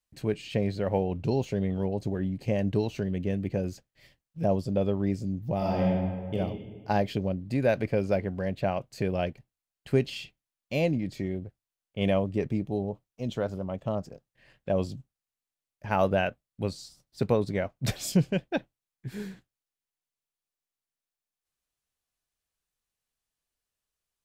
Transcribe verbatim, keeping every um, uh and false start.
Twitch changed their whole dual streaming rule to where you can dual stream again, because that was another reason why, you know, I actually wanted to do that, because I could branch out to like Twitch and YouTube, you know, get people interested in my content. That was how that was supposed to go.